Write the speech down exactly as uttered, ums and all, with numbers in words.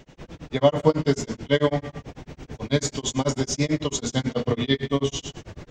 llevar fuentes de empleo con estos más de ciento sesenta proyectos